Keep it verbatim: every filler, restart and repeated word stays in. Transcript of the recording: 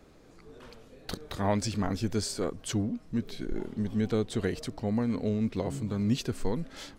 trauen sich manche das zu, mit, mit mir da zurechtzukommen und laufen dann nicht davon.